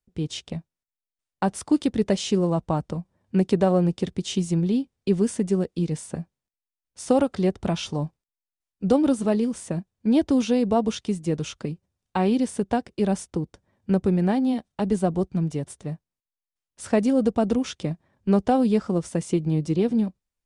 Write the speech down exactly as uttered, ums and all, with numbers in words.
печки. От скуки притащила лопату, накидала на кирпичи земли и высадила ирисы. Сорок лет прошло. Дом развалился, нет уже и бабушки с дедушкой, а ирисы так и растут, напоминание о беззаботном детстве. Сходила до подружки, но та уехала в соседнюю деревню